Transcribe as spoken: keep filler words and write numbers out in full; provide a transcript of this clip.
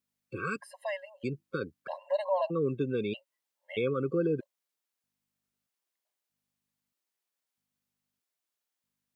Tax filing ఇంత గందరగోళంగా ఉంటుందని మేమనుకోలేదు.